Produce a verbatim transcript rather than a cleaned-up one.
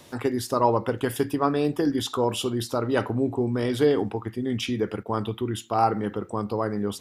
anche di sta roba, perché effettivamente il discorso di star via comunque un mese un pochettino incide per quanto tu risparmi e per quanto vai negli